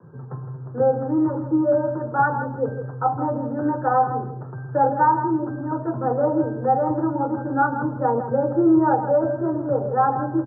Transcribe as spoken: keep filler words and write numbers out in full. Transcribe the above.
मेरी भी नेक्स्ट ये है कि बात लिखे अपने रिव्यू में कहा कि सरकार की नीतियों से भले ही नरेंद्र मोदी चुनाव जीत जाए, लेकिन यह देश के लिए राजनीति